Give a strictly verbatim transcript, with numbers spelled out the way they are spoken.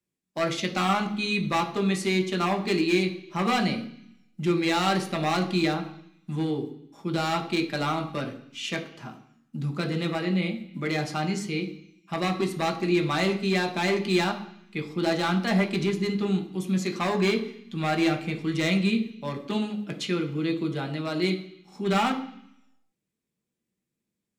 اور شیطان کی باتوں میں سے چناؤ کے لیے ہوا نے جو معیار استعمال کیا وہ خدا کے کلام پر شک تھا۔ دھوکہ دینے والے نے بڑے آسانی سے ہوا کو اس بات کے لیے مائل کیا قائل کیا کہ خدا جانتا ہے کہ جس دن تم اس میں سے کھاؤ گے تمہاری آنکھیں کھل جائیں گی اور تم اچھے اور برے کو جاننے والے خدا